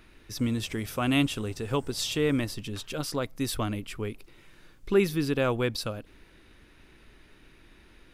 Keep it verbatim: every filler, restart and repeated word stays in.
this ministry financially to help us share messages just like this one each week, please visit our website